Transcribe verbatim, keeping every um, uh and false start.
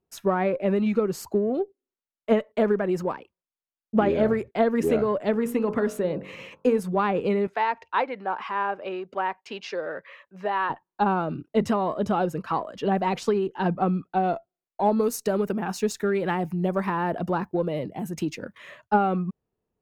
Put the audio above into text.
right? And then you go to school and everybody's white. Like yeah. every every yeah. single every single person is white. And in fact, I did not have a black teacher that um, until until I was in college. And I've actually I'm, I'm uh, almost done with a master's degree, and I have never had a black woman as a teacher. Um,